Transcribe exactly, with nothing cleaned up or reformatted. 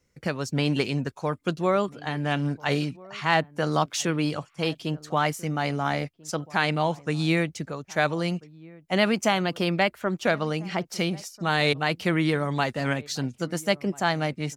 I was mainly in the corporate world, and then I had the luxury of taking twice in my life some time off a year to go traveling. And every time I came back from traveling, I changed my, my career or my direction. So the second time I did